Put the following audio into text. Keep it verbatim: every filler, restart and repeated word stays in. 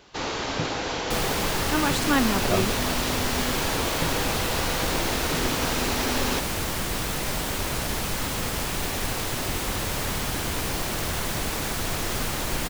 How much time have we?